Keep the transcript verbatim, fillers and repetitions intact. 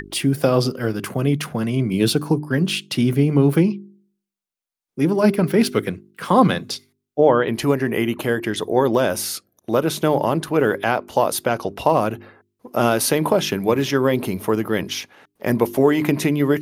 two thousand or the twenty twenty musical Grinch T V movie? Leave a like on Facebook and comment. Or in two hundred eighty characters or less, let us know on Twitter at PlotSpacklePod. Uh, same question. What is your ranking for the Grinch? And before you continue, Rich,